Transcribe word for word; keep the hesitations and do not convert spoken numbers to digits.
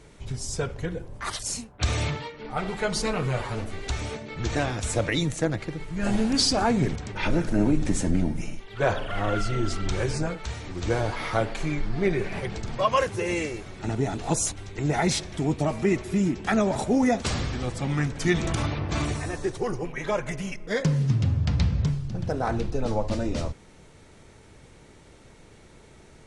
تتساب كده. عنده كام سنة ده يا حنفي؟ بتاع سبعين سنة كده يعني لسه عيل. حضرتك ناويين تسميهم ايه؟ ده عزيز من العزة وده حكيم من الحكمة. بأمارة ايه؟ أنا بيع القصر اللي عشت وتربيت فيه أنا وأخويا. إذا طمنتني أنا اديتهولهم إيجار جديد. إيه؟ أنت اللي علمتنا الوطنية.